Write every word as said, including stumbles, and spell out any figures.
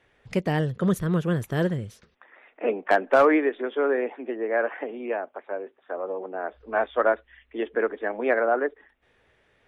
¿Qué tal? ¿Cómo estamos? Buenas tardes. Encantado y deseoso de, de llegar ahí a pasar este sábado unas, unas horas que yo espero que sean muy agradables.